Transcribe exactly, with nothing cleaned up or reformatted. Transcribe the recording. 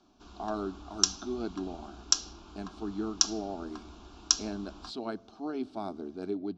are, are good, Lord, and for your glory. And so I pray, Father, that it would